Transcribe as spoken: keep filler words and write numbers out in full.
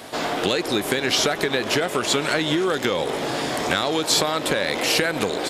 Blakely finished second at Jefferson a year ago. Now with Sontag, Schendel,